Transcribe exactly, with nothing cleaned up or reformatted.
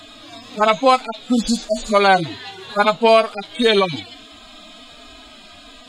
par rapport ak cursus scolaire bi par rapport ak Thielom